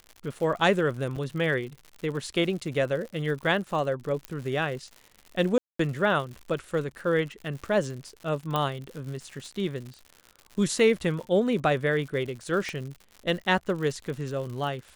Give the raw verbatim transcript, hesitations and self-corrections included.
Before either of them was married, they were skating together, and your grandfather broke through the ice, and would have been drowned but for the courage and presence of mind of Mister Stevens, who saved him only by very great exertion and at the risk of his own life.